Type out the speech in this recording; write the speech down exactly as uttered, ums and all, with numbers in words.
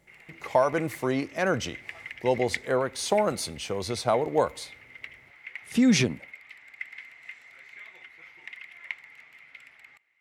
carbon-free energy. Global's Eric Sorensen shows us how it works. Fusion.